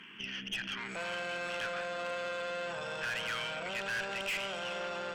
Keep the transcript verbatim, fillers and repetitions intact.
که تو میرود دریا یه درد چی